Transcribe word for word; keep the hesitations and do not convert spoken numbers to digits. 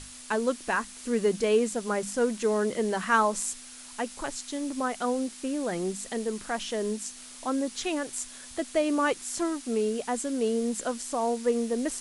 I looked back through the days of my sojourn in the house. I questioned my own feelings and impressions on the chance that they might serve me as a means of solving the mystery